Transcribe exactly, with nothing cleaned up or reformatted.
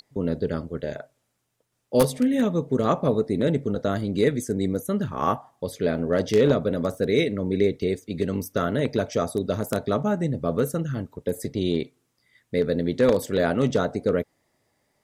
පුනදුරංගොඩ ඕස්ට්‍රේලියාව පුරා පවතින නිපුණතා හිඟය විසඳීම සඳහා ඕස්ට්‍රේලියානු රජය ලබන වසරේ නොමිලේ ටේෆ් ඉගෙනුම් ස්ථාන එක ලක්ෂ අසූ දහසක් ලබා දෙන බව සඳහන් කොට සිටී. මේ වන විට ඕස්ට්‍රේලියානු ජාතික